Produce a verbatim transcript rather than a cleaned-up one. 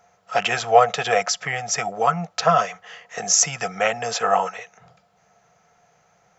I just wanted to experience it one time and see the madness around it.